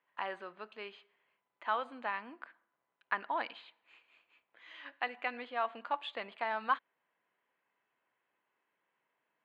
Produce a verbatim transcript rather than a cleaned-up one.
Also wirklich tausend Dank an euch. Weil ich kann mich ja auf den Kopf stellen, ich kann ja machen.